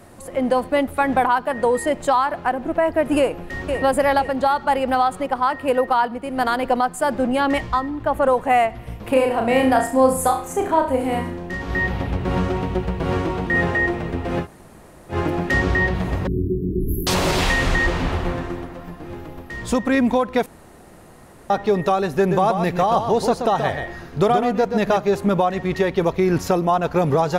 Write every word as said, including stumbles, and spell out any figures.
Endowment fund बढ़ाकर दो से चार अरब रुपए कर दिए। वज़ीर आला पंजाब मरीम नवाज ने कहा, खेलों का आलमी दिन मनाने का मकसद दुनिया में अमन का फरोग है। खेल हमें नज़्म व ज़ब्त सिखाते हैं। सुप्रीम कोर्ट के के उनतालीस दिन बाद निकाह हो सकता है। दौरान इद्दत निकाह केस में बानी पीटीआई के वकील सलमान अकरम राजा